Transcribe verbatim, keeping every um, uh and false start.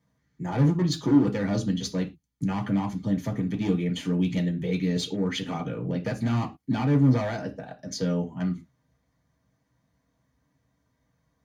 Not everybody's cool with their husband just like knocking off and playing fucking video games for a weekend in Vegas or Chicago. Like that's not not everyone's all right like that. And so I'm